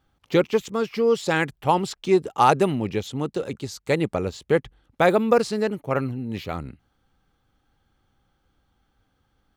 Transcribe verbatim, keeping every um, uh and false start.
چرچَس منٛز چھُ Saint Thomas کِد آدم مجسمہٕ تہٕ أکِس کنہِ پلَس پٮ۪ٹھ پیغمبر سٕنٛدٮ۪ن کھۄرَن ہُنٛد نشان۔